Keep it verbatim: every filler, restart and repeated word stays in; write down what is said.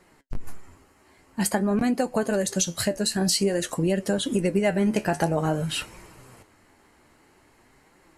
Hasta el momento, cuatro de estos objetos han sido descubiertos y debidamente catalogados.